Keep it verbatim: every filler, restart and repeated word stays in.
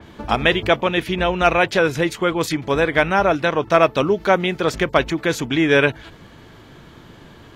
América pone fin a una racha de seis juegos sin poder ganar al derrotar a Toluca, mientras que Pachuca es sublíder.